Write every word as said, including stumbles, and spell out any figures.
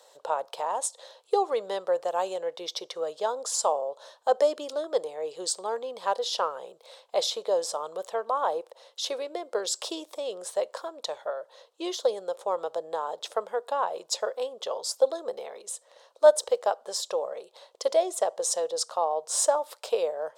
podcast, you'll remember that I introduced you to a young soul, a baby luminary who's learning how to shine. As she goes on with her life, she remembers key things that come to her, usually in the form of a nudge from her guides, her angels, the luminaries. Let's pick up the story. Today's episode is called Self-Care